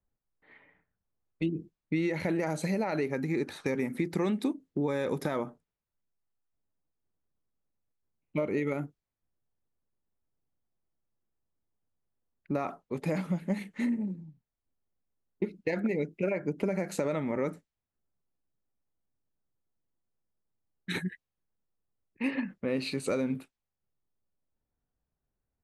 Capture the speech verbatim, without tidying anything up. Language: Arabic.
في في خلي هسهلها عليك، هديك اختيارين، في تورونتو واوتاوا. اختار ايه بقى؟ لا، اوتاوا. يا ابني قلت لك قلت لك هكسب انا المره دي. ماشي، اسال انت.